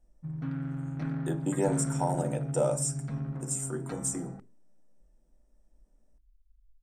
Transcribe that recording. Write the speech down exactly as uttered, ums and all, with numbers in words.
It begins calling at dusk, its frequency